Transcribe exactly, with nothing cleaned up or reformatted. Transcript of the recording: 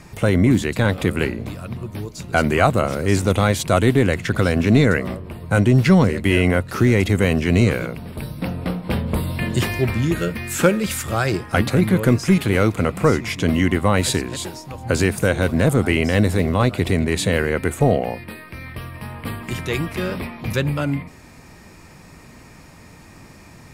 play music actively. And the other is that I studied electrical engineering and enjoy being a creative engineer. I take a completely open approach to new devices, as if there had never been anything like it in this area before.